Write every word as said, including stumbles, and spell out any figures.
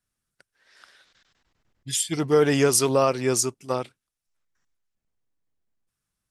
Bir sürü böyle yazılar, yazıtlar.